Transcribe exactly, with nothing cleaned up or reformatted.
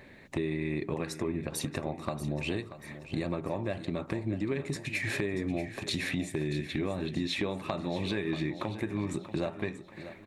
t'es au resto universitaire en train de manger, il y a ma grand-mère qui m'appelle, qui me dit ouais, qu'est-ce que tu fais mon petit-fils? Et tu vois, je dis je suis en train de manger et j'ai complètement zappé.